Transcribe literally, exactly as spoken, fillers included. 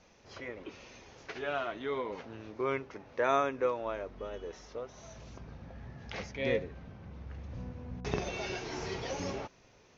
chilling. Yeah, yo. I'm going to town, don't worry about the sauce. Let's get it.